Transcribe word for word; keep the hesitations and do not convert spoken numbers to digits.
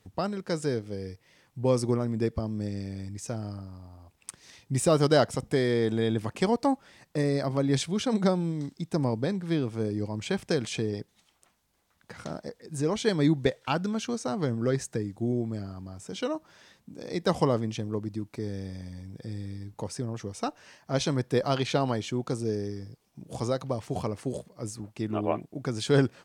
פאנל כזה, ובועז גולן מדי פעם ניסה, ניסה, אתה יודע, קצת לבקר אותו, אבל ישבו שם גם איתמר בן גביר ויורם שפטל, שככה, זה לא שהם היו בעד מה שהוא עשה, והם לא הסתייגו מהמעשה שלו, היית יכול להבין שהם לא בדיוק כועסים על מה שהוא עשה. היה שם את ארי שמאי, שהוא כזה, הוא חזק בהפוך על הפוך, אז הוא כאילו, הוא כזה שואל,